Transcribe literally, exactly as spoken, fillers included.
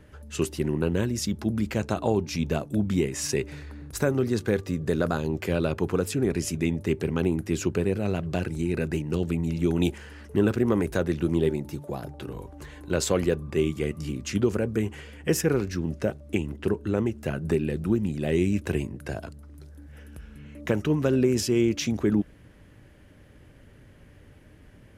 sostiene un'analisi pubblicata oggi da U B S. Stando agli esperti della banca, la popolazione residente permanente supererà la barriera dei nove milioni nella prima metà del duemilaventiquattro. La soglia dei dieci dovrebbe essere raggiunta entro la metà del duemilatrenta. Canton Vallese cinque luglio.